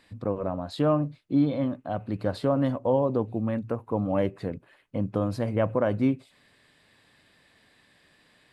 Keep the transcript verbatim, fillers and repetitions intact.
programación y en aplicaciones o documentos como Excel. Entonces ya por allí